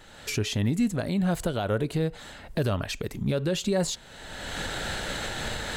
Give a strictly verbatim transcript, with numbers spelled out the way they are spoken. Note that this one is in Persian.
رو شنیدید و این هفته قراره که ادامش بدیم. یادداشتی از